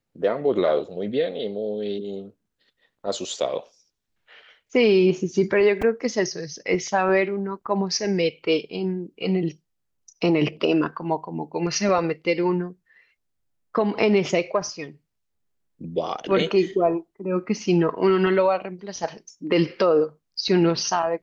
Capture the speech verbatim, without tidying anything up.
De ambos lados, muy bien y muy asustado. Sí, sí, sí, pero yo creo que es eso, es, es saber uno cómo se mete en, en el, en el tema, cómo, cómo, cómo se va a meter uno como en esa ecuación, Vale, porque igual creo que si no, uno no lo va a reemplazar del todo, si uno sabe